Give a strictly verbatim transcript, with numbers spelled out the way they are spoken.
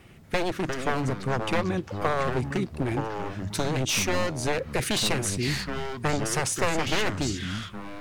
benefit from the procurement of equipment to ensure the efficiency and sustainability